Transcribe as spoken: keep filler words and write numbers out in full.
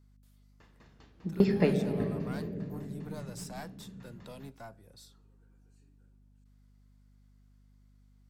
Tradueix a l'alemany un llibre d'assaig d'Antoni Tàpies.